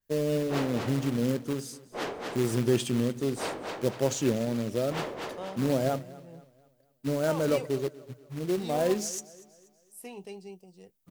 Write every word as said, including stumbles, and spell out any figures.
com rendimentos que os investimentos proporcionam, sabe? Não é, não é a melhor coisa do mundo, mas... Sim, entendi, entendi.